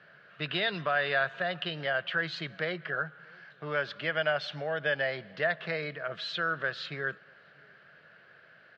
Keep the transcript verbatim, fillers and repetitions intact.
Begin by uh, thanking uh, Tracy Baker, who has given us more than a decade of service here.